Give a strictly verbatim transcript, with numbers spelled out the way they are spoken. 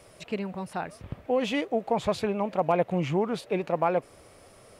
adquirir um consórcio? Hoje o consórcio ele não trabalha com juros, ele trabalha